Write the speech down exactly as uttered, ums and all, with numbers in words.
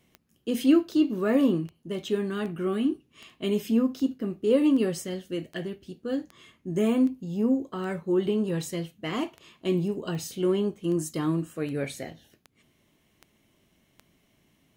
If you keep worrying that you're not growing, and if you keep comparing yourself with other people, then you are holding yourself back and you are slowing things down for yourself.